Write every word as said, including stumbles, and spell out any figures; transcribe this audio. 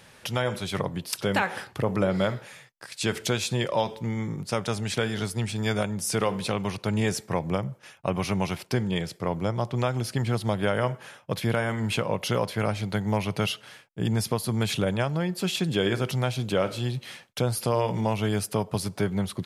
zaczynają coś robić z tym tak. problemem, gdzie wcześniej o tym cały czas myśleli, że z nim się nie da nic zrobić, albo że to nie jest problem, albo że może w tym nie jest problem, a tu nagle z kimś rozmawiają, otwierają im się oczy, otwiera się tak może też inny sposób myślenia, no i coś się dzieje, zaczyna się dziać i często może jest to pozytywnym skutkiem